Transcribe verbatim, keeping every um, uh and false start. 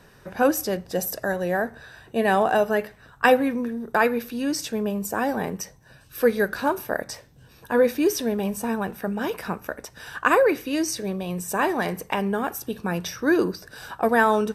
posted just earlier, you know, of like, I, re I refuse to remain silent for your comfort. I refuse to remain silent for my comfort. I refuse to remain silent and not speak my truth around